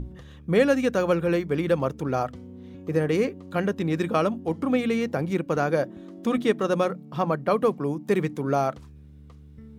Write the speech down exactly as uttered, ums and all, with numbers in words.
மேலதிக தகவல்களை வெளியிட மறுத்துள்ளார். இதனிடையே கண்டத்தின் எதிர்காலம் ஒற்றுமையிலேயே தங்கியிருப்பதாக துருக்கிய பிரதமர் அஹமட் டவுட்டோக்லு தெரிவித்துள்ளார்.